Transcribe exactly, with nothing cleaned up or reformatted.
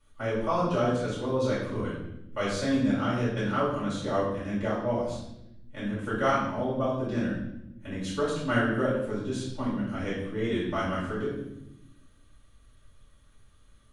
I apologized as well as I could by saying that I had been out on a scout and had got lost, and had forgotten all about the dinner, and expressed my regret for the disappointment I had created by my forgetting.